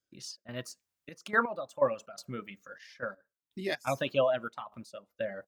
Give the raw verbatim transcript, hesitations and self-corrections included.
and it's it's Guillermo del Toro's best movie for sure. Yes, I don't think he'll ever top himself there.